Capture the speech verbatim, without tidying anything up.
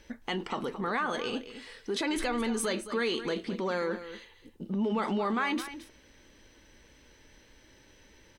and public morality. So the Chinese government is like, great, like people are more, more mindful.